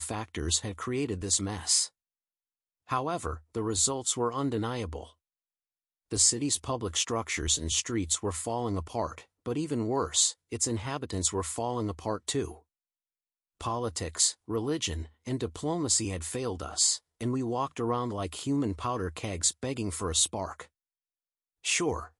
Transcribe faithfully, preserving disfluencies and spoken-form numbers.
factors had created this mess. However, the results were undeniable. The city's public structures and streets were falling apart, but even worse, its inhabitants were falling apart too. Politics, religion, and diplomacy had failed us, and we walked around like human powder kegs begging for a spark. Sure,